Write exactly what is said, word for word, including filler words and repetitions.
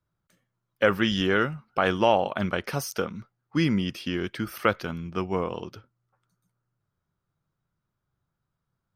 Every year, by law and by custom, we meet here to threaten the world.